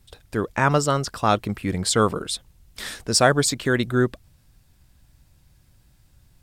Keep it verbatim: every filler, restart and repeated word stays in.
through Amazon's cloud computing servers. The cybersecurity group